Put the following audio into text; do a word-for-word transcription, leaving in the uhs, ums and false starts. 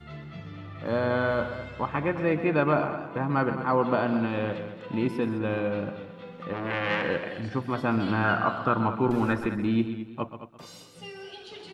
آه وحاجات زي كده بقى، فاهمة؟ بنحاول بقى ن- نقيس ال آه، نشوف مثلا أكتر موتور مناسب ليه،